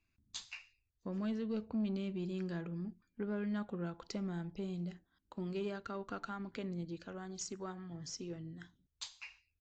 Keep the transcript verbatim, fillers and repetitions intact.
Omwezi gw'ekkumi n'ebiri nga lumu luba lunaku lwa kutema mpenda ku ngeri akawuka ka mukenenya gye kalwanyisibwamu mu nsi yonna.